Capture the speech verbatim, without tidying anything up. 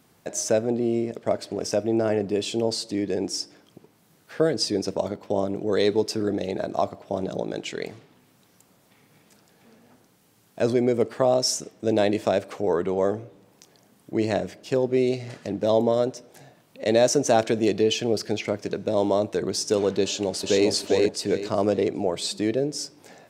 At seventy, approximately seventy-nine additional students, current students of Occoquan, were able to remain at Occoquan Elementary. As we move across the ninety-five corridor, we have Kilby and Belmont. In essence, after the addition was constructed at Belmont, there was still additional space to accommodate more students.